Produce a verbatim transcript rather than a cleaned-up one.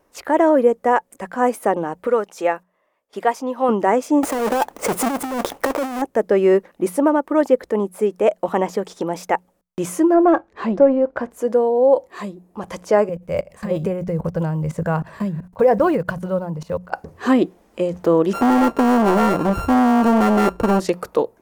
力を入れた高橋さんのアプローチや東日本大震災が設立のきっかけになったというリスママプロジェクトについてお話を聞きました。リスママという活動を、はいまあ、立ち上げてされているということなんですが、はいはい、これはどういう活動なんでしょうか。はい、えーと、リスママというのは日本語ママプロジェクト